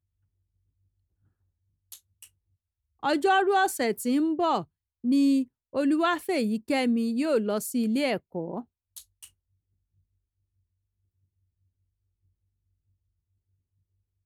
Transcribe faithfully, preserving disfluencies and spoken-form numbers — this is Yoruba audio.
Ọjọ́rú ọ̀sẹ̀ tí ń bọ̀ ni Olúwafẹ́yìkẹ́mi yóò lọ sí ilé ẹ̀kọ́.